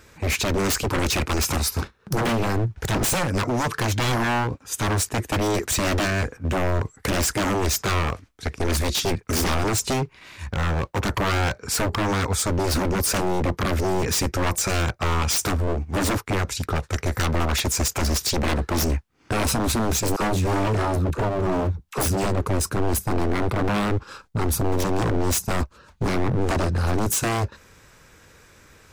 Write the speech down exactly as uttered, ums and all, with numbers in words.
Ještě byl hezký podvečer, pane starosto. Dobrý den. Ptám se na úvod každého starosty, který přijede do krajského města, řekněme z větší vzdálenosti, o takové soukromé osobní zhodnocení dopravní situace a stavu vozovky například. Tak jaká byla vaše cesta ze Stříbra do Plzně? Já se musím přiznat, že já s dopravou Plzně do krajského města nemám problém. Mám samozřejmě od města vede dálnice.